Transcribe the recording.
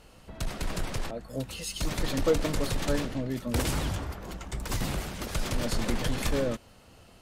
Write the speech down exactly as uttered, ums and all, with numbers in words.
Ah gros, qu'est-ce qu'ils ont fait? J'ai pas eu le temps de poisson pareil. Ils t'ont vu, ils t'ont vu. Ah, c'est des griffeurs.